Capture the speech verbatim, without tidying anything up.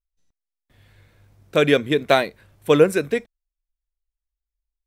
Thời điểm hiện tại, phần lớn diện tích